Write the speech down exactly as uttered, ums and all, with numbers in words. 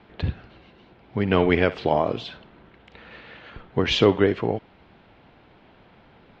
We know we have flaws. We're so grateful